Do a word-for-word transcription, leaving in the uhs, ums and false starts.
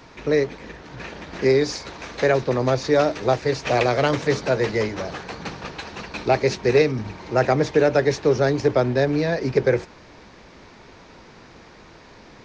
plec és, per autonomàcia, la festa, la gran festa de Lleida. La que esperem, la que hem esperat aquests anys de pandèmia i que per